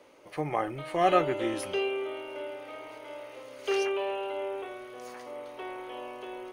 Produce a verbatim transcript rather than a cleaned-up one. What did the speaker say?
von meinem Vater gewesen.